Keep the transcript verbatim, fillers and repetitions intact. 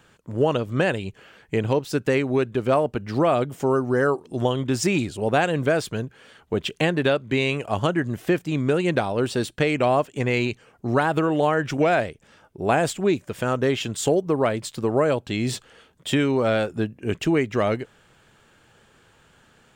one of many, in hopes that they would develop a drug for a rare lung disease. Well, that investment, which ended up being one hundred fifty million dollars, has paid off in a rather large way. Last week, the foundation sold the rights to the royalties to uh, the uh, to a drug